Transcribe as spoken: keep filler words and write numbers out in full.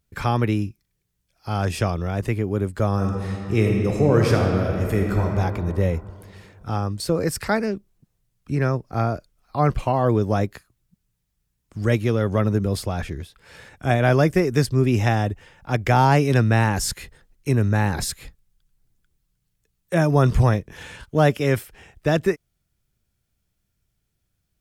comedy uh, genre. I think it would have gone in the horror genre if it had come back in the day. Um, so it's kind of, you know, uh, on par with like regular run-of-the-mill slashers. And I like that this movie had a guy in a mask in a mask at one point. Like if that... Th-